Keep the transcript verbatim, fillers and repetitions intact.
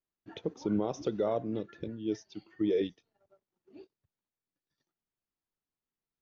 It took the master gardener ten years to create.